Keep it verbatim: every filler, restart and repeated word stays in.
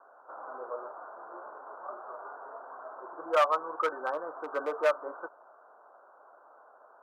basically आगा नूर का design है, इसके गले पे आप देख सकते हैं